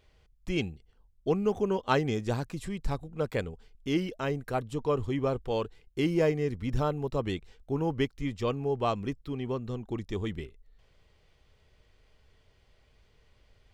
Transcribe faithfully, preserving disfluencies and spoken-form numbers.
তিন। অন্য কোন আইনে যাহা কিছুই থাকুক না কেন, এই আইন কার্যকর হইবার পর এই আইনের বিধান মোতাবেক কোন ব্যক্তির জন্ম বা মৃত্যু নিবন্ধন করিতে হইবে।